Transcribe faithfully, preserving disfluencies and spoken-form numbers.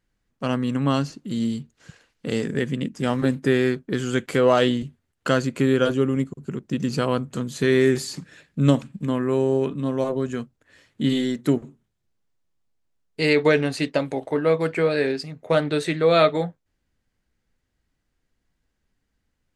para mí nomás y eh, definitivamente eso se quedó ahí, casi que era yo el único que lo utilizaba, entonces no, no lo, no lo hago yo. ¿Y tú? Eh, bueno, sí, tampoco lo hago yo, de vez en cuando sí lo hago.